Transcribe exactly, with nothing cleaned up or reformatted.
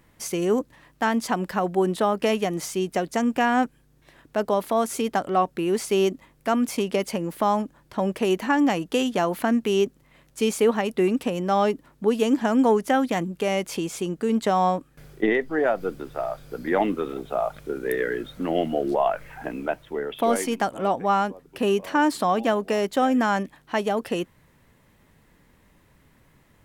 少，但尋求援助嘅人士就增加。不過科斯特洛表示，今次嘅情況同其他危機有分別，至少喺短期內會影響澳洲人嘅慈善捐助。科斯特洛話，其他所有嘅災難係有其